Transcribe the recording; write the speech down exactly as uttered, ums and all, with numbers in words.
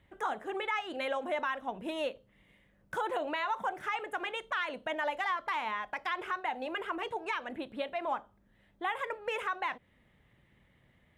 เกิดขึ้นไม่ได้อีกในโรงพยาบาลของพี่คือถึงแม้ว่าคนไข้มันจะไม่ได้ตายหรือเป็นอะไรก็แล้วแต่แต่การทำแบบนี้มันทำให้ทุกอย่างมันผิดเพี้ยนไปหมดแล้วถ้าน้องบีทำแบบ